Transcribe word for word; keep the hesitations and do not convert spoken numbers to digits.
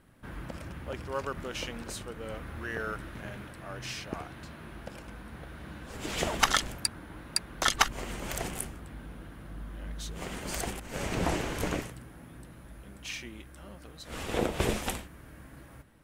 like the rubber bushings for the rear and our shot. Actually, let's see if I can cheat. Oh, those are